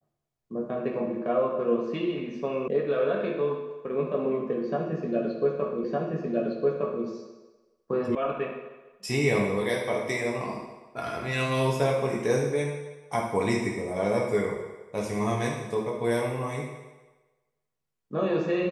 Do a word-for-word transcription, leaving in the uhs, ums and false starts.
Bastante complicado, pero sí son, es la verdad que dos preguntas muy interesantes y la respuesta, pues, antes y la respuesta, pues, pues parte. Sí, hombre, porque el partido, no. A mí no me gusta la política, soy bien apolítico, la verdad, pero lastimosamente toca apoyar a uno ahí. No, yo sé,